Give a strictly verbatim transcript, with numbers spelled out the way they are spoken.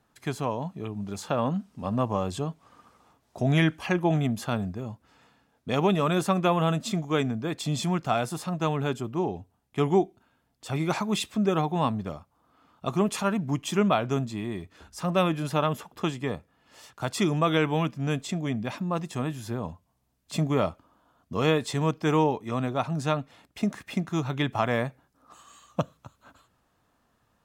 계속해서 여러분들의 사연 만나봐야죠. 공일팔공님 사연인데요. 매번 연애 상담을 하는 친구가 있는데 진심을 다해서 상담을 해줘도 결국 자기가 하고 싶은 대로 하고 맙니다. 아, 그럼 차라리 묻지를 말던지 상담해준 사람 속 터지게 같이 음악 앨범을 듣는 친구인데 한마디 전해주세요. 친구야, 너의 제멋대로 연애가 항상 핑크핑크 하길 바래.